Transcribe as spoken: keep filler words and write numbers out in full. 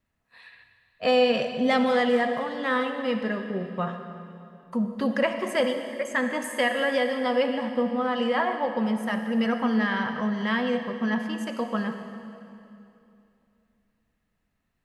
Eh, la modalidad online me preocupa. ¿Tú, tú crees que sería interesante hacerla ya de una vez las dos modalidades o comenzar primero con la online y después con la física o con la...